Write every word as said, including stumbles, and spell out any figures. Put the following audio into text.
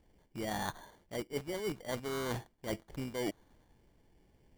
Yeah, like, if you guys ever, like, seen those